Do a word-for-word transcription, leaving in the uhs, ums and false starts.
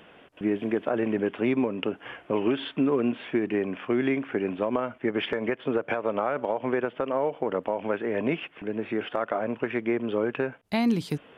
Wir sind jetzt alle in den Betrieben und rüsten uns für den Frühling, für den Sommer. Wir bestellen jetzt unser Personal. Brauchen wir das dann auch oder brauchen wir es eher nicht, wenn es hier starke Einbrüche geben sollte? Ähnliche